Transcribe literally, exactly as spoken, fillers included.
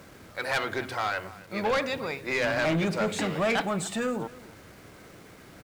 and have a good time. Boy, know. did we. Yeah, have and a good you time picked some great ones, too.